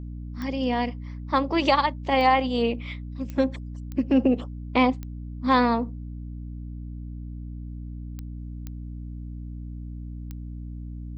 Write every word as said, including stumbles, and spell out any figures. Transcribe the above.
अरे यार! हमको याद था यार ये। ऐस हाँ।